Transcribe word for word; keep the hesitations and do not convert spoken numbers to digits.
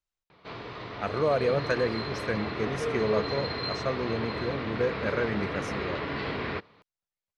Arloari abantailak ikusten genizkiolako azaldu genituen gure errebindikazioak.